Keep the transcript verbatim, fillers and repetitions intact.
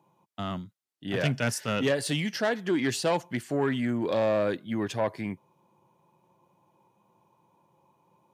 Um, yeah. I think that's the yeah. So you tried to do it yourself before you uh you were talking.